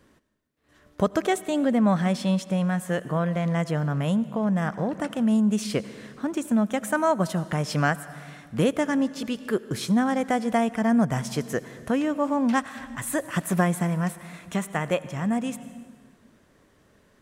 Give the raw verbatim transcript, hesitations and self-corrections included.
ポッドキャスティングでも配信していますゴールデンラジオのメインコーナー、大竹メインディッシュ。本日のお客様をご紹介します。データが導く失われた時代からの脱出というご本が明日発売されます。キャスターでジャーナリスト